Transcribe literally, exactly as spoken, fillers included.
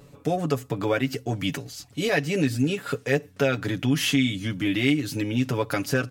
поводов поговорить о Битлз. И один из них – это грядущий юбилей знаменитого концерта